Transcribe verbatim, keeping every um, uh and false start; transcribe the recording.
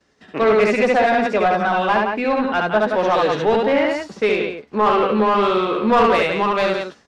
Però el que sí que sabem és que vas anar al Lactium, et vas posar les botes, sí, molt, molt, molt bé, molt bé.